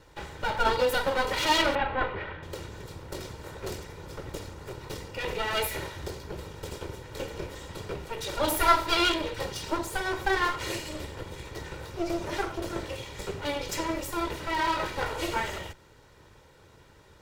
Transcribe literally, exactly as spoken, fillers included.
Papa knows up above the head or that one. Good, guys. You put your whole self in, you put your whole self out. You do the hokey pokey. And you turn yourself around.